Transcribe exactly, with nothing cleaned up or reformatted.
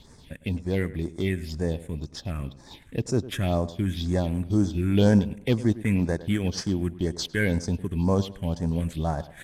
invariably is there for the child. It's a child who's young, who's learning everything that he or she would be experiencing for the most part in one's life.